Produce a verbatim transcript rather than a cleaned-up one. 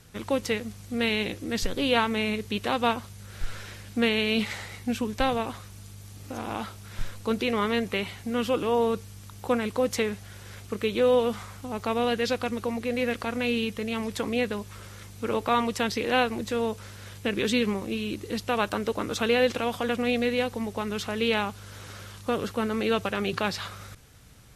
El coche me, me seguía, me pitaba, me insultaba, o sea, continuamente, no solo con el coche, porque yo acababa de sacarme, como quien dice, el carnet y tenía mucho miedo, provocaba mucha ansiedad, mucho nerviosismo, y estaba tanto cuando salía del trabajo a las nueve y media como cuando salía, pues, cuando me iba para mi casa.